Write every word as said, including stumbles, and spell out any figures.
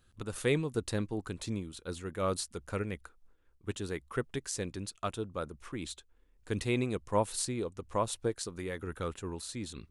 But the fame of the temple continues as regards the Karanik, which is a cryptic sentence uttered by the priest containing a prophecy of the prospects of the agricultural season.